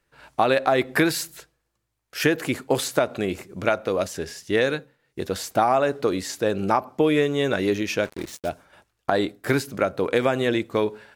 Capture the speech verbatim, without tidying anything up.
ale aj krst všetkých ostatných bratov a sestier, je to stále to isté napojenie na Ježiša Krista. Aj krst bratov evanjelikov